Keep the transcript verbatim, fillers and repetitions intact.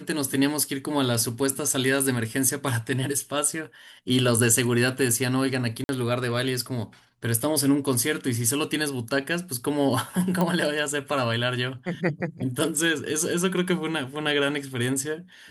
nos teníamos que ir como a las supuestas salidas de emergencia para tener espacio y los de seguridad te decían, oigan, aquí no es lugar de baile, y es como, pero estamos en un concierto y si solo tienes butacas, pues ¿cómo, cómo le voy a hacer para bailar yo? Entonces, eso, eso creo que fue una, fue una gran experiencia.